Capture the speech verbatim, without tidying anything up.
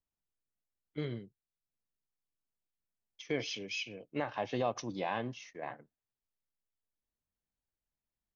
嗯，确实是，那还是要注意安全。